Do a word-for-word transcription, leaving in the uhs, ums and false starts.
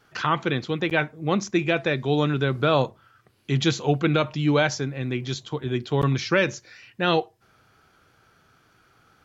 confidence. Once they got once they got that goal under their belt, it just opened up the U S and, and they just tore, they tore them to shreds. Now,